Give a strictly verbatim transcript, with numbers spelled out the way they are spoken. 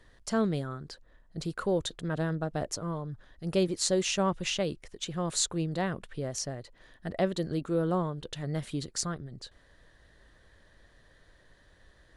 "Tell me, aunt," and he caught at Madame Babette's arm and gave it so sharp a shake that she half screamed out, Pierre said, and evidently grew alarmed at her nephew's excitement.